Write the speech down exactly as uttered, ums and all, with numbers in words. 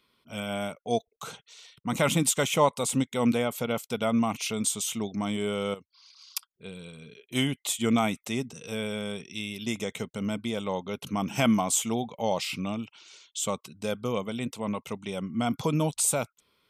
Eh, och man kanske inte ska tjata så mycket om det, för efter den matchen så slog man ju eh, ut United eh, i ligacupen med B-laget. Man hemmaslog Arsenal, så att det bör väl inte vara något problem. Men på något sätt